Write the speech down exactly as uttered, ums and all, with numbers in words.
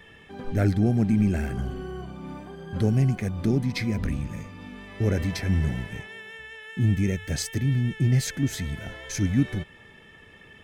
Dal Duomo di Milano, domenica dodici aprile, ora diciannove, in diretta streaming in esclusiva su YouTube.